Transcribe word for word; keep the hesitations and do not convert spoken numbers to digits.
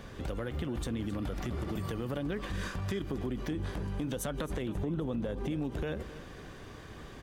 இந்த வழக்கில் உச்சநீதிமன்ற தீர்ப்பு குறித்த விவரங்கள், தீர்ப்பு குறித்து இந்த சட்டத்தை கொண்டு வந்த திமுக